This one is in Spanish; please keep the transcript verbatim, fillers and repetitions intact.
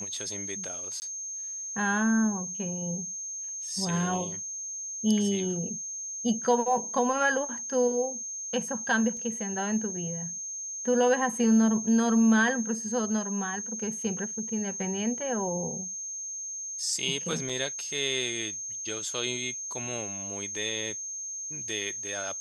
muchos invitados. Ah, ok. Sí, Wow. sí. ¿Y, y cómo, cómo evalúas tú esos cambios que se han dado en tu vida? ¿Tú lo ves así un nor- normal, un proceso normal porque siempre fuiste independiente o, o Sí, pues qué? mira que yo soy como muy de, de, de adaptarme